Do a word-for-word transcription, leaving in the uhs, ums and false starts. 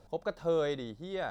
คบกระเทยดิเฮีย